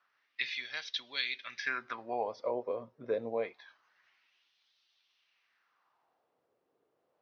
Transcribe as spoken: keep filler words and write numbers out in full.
If you have to wait until the war's over, then wait.